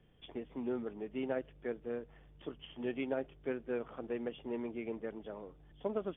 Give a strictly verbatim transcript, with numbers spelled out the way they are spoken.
машинесinin нөміріне дейін айтып берді, түр-түсіне дейін айтып берді, қандай машинамен келгендерін жаңағы. Сонда да